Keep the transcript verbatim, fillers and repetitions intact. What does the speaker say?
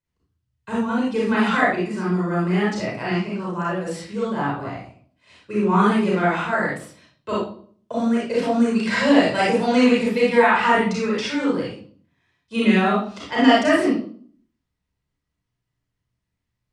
I wanna give my heart because I'm a romantic, and I think a lot of us feel that way. We wanna give our hearts, but only if only we could, like, if only we could figure out how to do it truly, you know? And that doesn't